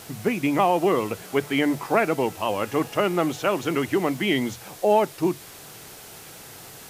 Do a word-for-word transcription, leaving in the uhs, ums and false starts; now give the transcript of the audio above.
invading our world with the incredible power to turn themselves into human beings or to